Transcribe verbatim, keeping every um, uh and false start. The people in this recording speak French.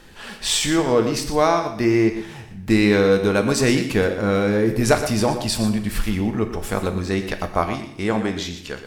sur l'histoire des, des, euh, de la mosaïque euh, et des artisans qui sont venus du Frioul pour faire de la mosaïque à Paris et en Belgique.